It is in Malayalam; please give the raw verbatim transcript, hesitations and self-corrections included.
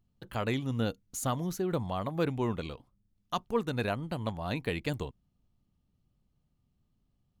കടയിൽ നിന്ന് സമൂസയുടെ മണം വരുമ്പോഴുണ്ടല്ലോ, അപ്പോൾ തന്നെ രണ്ടെണ്ണം വാങ്ങി കഴിക്കാൻ തോന്നും.